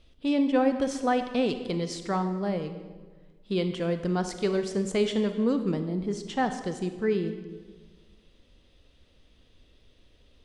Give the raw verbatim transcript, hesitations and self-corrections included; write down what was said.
He enjoyed the slight ache in his strong leg. He enjoyed the muscular sensation of movement in his chest as he breathed.